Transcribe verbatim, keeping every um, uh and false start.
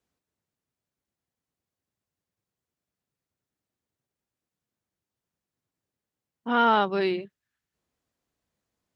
हाँ वही।